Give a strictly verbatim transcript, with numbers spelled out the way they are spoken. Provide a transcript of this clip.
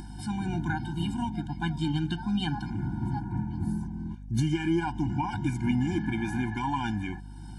Своему брату в Европе по поддельным документам. Диариату Ба из Гвинеи привезли в Голландию.